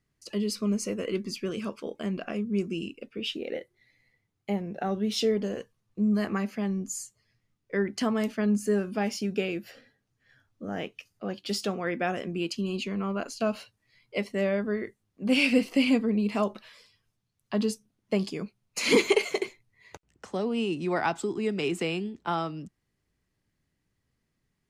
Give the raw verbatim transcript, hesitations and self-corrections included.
I just want to say that it was really helpful, and I really appreciate it. And I'll be sure to let my friends, or tell my friends the advice you gave. Like, like just don't worry about it and be a teenager and all that stuff. If they're ever, they, if they ever need help, I just, thank you. Chloe, you are absolutely amazing. Um,